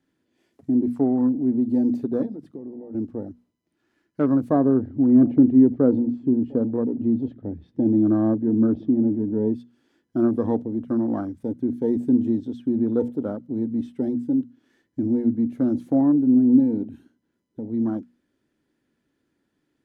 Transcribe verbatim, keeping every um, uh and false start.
And before we begin today, let's go to the Lord in prayer. Heavenly Father, we enter into your presence through the shed blood of Jesus Christ, standing in awe of your mercy and of your grace and of the hope of eternal life, that through faith in Jesus we would be lifted up, we would be strengthened, and we would be transformed and renewed, that we might